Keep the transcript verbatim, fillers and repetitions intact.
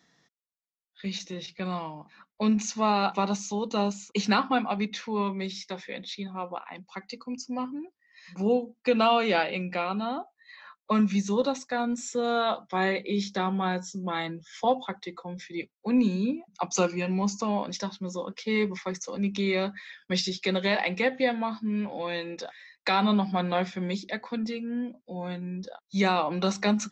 Richtig, genau. Und zwar war das so, dass ich nach meinem Abitur mich dafür entschieden habe, ein Praktikum zu machen. Wo genau? Ja, in Ghana. Und wieso das Ganze? Weil ich damals mein Vorpraktikum für die Uni absolvieren musste und ich dachte mir so: „Okay, bevor ich zur Uni gehe, möchte ich generell ein Gap Year machen und Ghana noch mal neu für mich erkundigen.“ Und ja, um das Ganze